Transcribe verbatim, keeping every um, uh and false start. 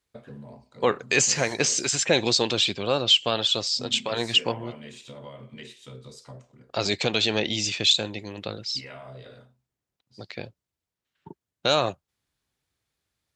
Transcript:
genau, Oder genau. ist kein, Das, ist, es ist kein großer Unterschied, oder? Das Spanisch, das in Spanien bisschen, gesprochen aber wird. nicht, aber nicht, äh, das ist kein Problem. Also ihr könnt euch immer easy verständigen und alles. Ja, ja, ja. Das, Okay. Ja,